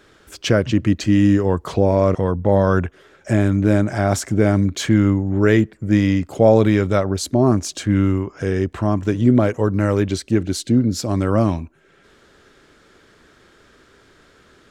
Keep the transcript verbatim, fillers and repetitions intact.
ChatGPT or Claude or Bard, and then ask them to rate the quality of that response to a prompt that you might ordinarily just give to students on their own.